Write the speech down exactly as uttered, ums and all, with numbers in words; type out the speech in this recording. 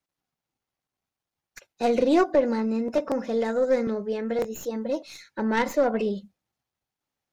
El río permanece congelado de noviembre-diciembre a marzo-abril.